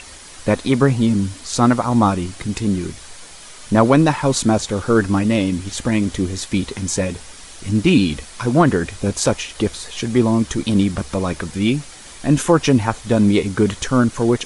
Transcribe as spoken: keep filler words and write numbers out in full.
That Ibrahim, son of Al-Mahdi, continued, "Now when the housemaster heard my name, he sprang to his feet and said, 'Indeed, I wondered that such gifts should belong to any but the like of thee, and fortune hath done me a good turn for which